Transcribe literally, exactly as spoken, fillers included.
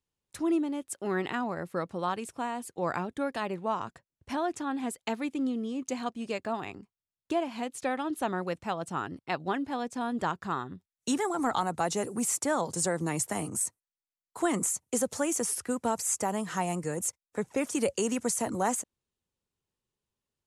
twenty minutes or an hour for a Pilates class or outdoor guided walk, Peloton has everything you need to help you get going. Get a head start on summer with Peloton at one peloton dot com. Even when we're on a budget, we still deserve nice things. Quince is a place to scoop up stunning high-end goods for fifty to eighty percent less